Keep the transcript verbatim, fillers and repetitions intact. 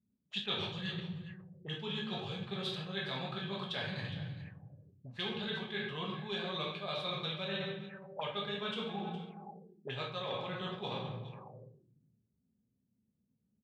ଚିତ୍ତ ଭାବରେ ଏପରି ଏକ ଭୟଙ୍କର ସ୍ଥାନରେ କାମ କରିବାକୁ ଚାହେଁ ନାହିଁ, ଯେଉଁଠାରେ ଗୋଟିଏ ଡ୍ରୋନ୍କୁ ଏହାର ଲକ୍ଷ୍ୟ ହାସଲ କରିବାରେ ଅଟକାଇବା ଯୋଗୁଁ ଏହା ତାର ଅପରେଟରକୁ